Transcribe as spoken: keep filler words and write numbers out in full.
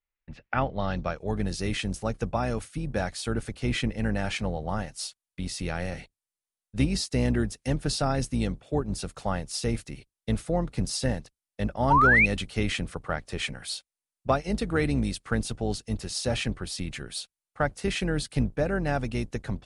outlined by organizations like the Biofeedback Certification International Alliance, B C I A. These standards emphasize the importance of client safety, informed consent, and ongoing education for practitioners. By integrating these principles into session procedures, practitioners can better navigate the complex